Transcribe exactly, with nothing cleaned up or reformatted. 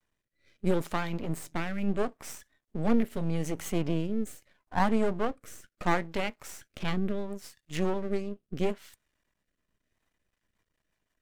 You'll find inspiring books, wonderful music C Ds, audiobooks, card decks, candles, jewelry, gifts.